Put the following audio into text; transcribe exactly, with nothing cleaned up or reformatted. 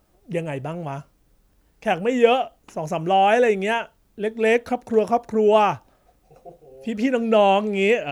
ยังไงบ้างวะแขกไม่เยอะสองสามร้อยอะไรอย่างเงี้ยเล็กๆครอบครัวครอบครัวพี่ๆน้องๆอย่างงี้